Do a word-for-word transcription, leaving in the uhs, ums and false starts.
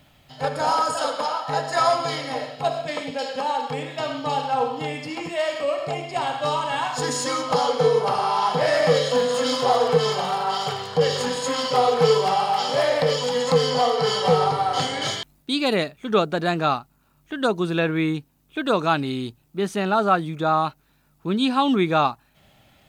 ပြီးခဲ့တဲ့လွှတ်တော်တက်တန်းကလွှတ်တော်ကိုယ်စားလှယ်တွေလွှတ်တော်ကနေပြင်ဆင်လာစာယူတာဝန်ကြီးဟောင်းတွေက